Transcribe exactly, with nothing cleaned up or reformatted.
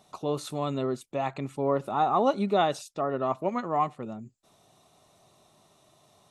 close one. There was back and forth. I, I'll let you guys start it off. What went wrong for them?